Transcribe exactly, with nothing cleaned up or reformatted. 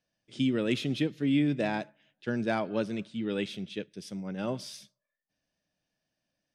key relationship for you that turns out wasn't a key relationship to someone else.